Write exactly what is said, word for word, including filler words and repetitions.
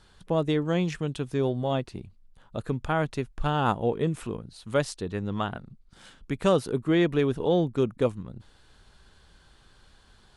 by the arrangement of the Almighty, a comparative power or influence vested in the man, because, agreeably with all good government,